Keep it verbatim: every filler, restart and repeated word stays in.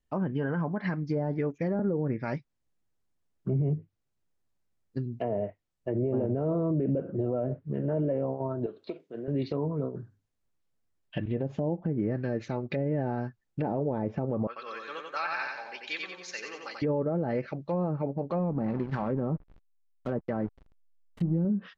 Ủa, hình như là nó không có tham gia vô cái đó luôn thì phải. Ừ hứ. Ừ. À, hình như là Mà nó bị bệnh rồi vậy nên nó leo được chút rồi nó đi xuống luôn. hình như nó sốt hay gì anh ơi, xong cái à, nó ở ngoài xong rồi mọi người cái lúc đó hả còn đi kiếm nó muốn xỉu luôn mà vô đó lại không có không không có mạng điện thoại nữa. Gọi là trời, nhớ.